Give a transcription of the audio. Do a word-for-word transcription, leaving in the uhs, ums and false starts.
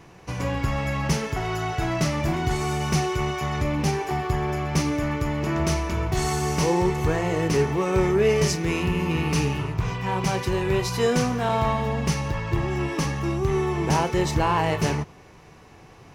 Old friend, it worries me how much there is to know about this life and